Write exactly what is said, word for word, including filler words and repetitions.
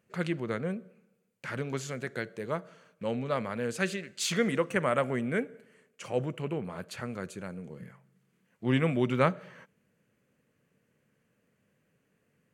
하기보다는 다른 것을 선택할 때가 너무나 많아요. 사실 지금 이렇게 말하고 있는 저부터도 마찬가지라는 거예요. 우리는 모두 다